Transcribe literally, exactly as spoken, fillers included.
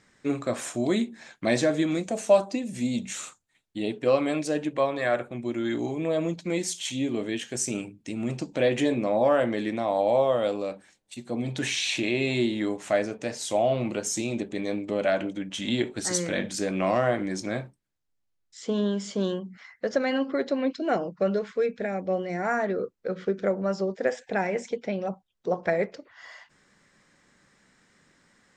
Nunca fui, mas já vi muita foto e vídeo. E aí, pelo menos a de Balneário Camboriú não é muito meu estilo. Eu vejo que, assim, tem muito prédio enorme ali na orla, fica muito cheio, faz até sombra, assim, dependendo do horário do dia, com esses É, prédios enormes, né? sim, sim. Eu também não curto muito, não. Quando eu fui para Balneário, eu fui para algumas outras praias que tem lá, lá perto.